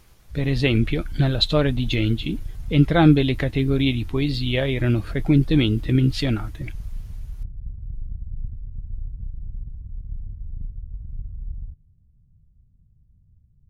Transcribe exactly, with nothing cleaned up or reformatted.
Per esempio, nella storia di Genji, entrambe le categorie di poesia erano frequentemente menzionate.